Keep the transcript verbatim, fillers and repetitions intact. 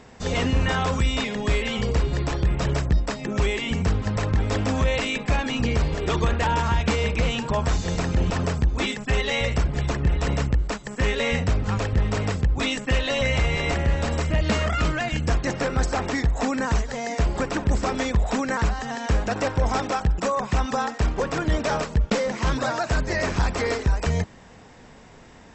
And now we waiting, waiting, waiting coming in. Logonda hage gain come. We sell it, sell it, we sell it, celebrate. Tate masafi kuna, kwetu kufami kuna. Tate po hamba, go hamba, watu ninga, eh hamba. Tate hage.